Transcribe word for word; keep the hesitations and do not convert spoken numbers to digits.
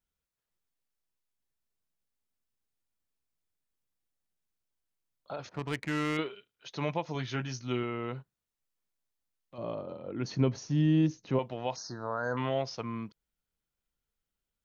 Ah, faudrait que, je te mens pas, faudrait que je lise le, euh, le synopsis, tu vois, pour voir si vraiment ça me